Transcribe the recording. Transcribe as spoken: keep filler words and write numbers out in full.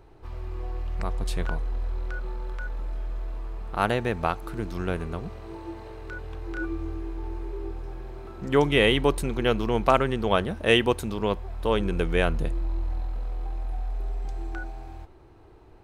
마커 제거. 아랩에 마크를 눌러야 된다고? 여기 A 버튼 그냥 누르면 빠른 이동 아니야? A 버튼 누르 떠있는데 왜 안돼?